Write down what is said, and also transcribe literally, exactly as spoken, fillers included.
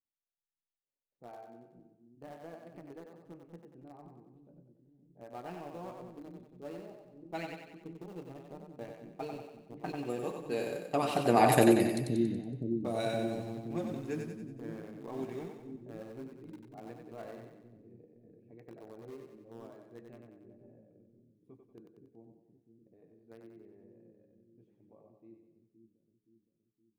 فده ده ده كان بدايه اصلا حته ان انا عاوز آه بعدها الموضوع شويه فانا جبت كنت شغل الدمشق في محل محل موبايلات آه، طبعا حد معرفه لينا يعني. فالمهم نزلت آه، واول يوم آه، نزلت فيه اتعلمت بقى ايه آه، الحاجات الاوليه اللي هو ازاي تعمل آه، صوت التليفون آه، ازاي آه، تشحن بقى رصيد